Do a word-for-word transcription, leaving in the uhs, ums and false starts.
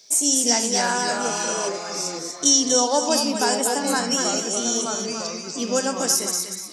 Sí, la liga. Y luego, pues mi padre está en Madrid. Y, y bueno, pues es.